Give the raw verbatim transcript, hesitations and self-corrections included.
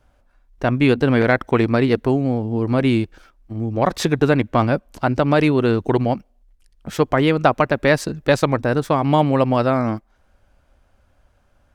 தம்பி வந்து நம்ம விராட் கோலி மாதிரி எப்பவும் ஒரு மாதிரி முறைச்சிக்கிட்டு தான் நிற்பாங்க. அந்த மாதிரி ஒரு குடும்பம். ஸோ பையன் வந்து அப்பாட்ட பேச பேச மாட்டார். ஸோ அம்மா மூலமாக தான்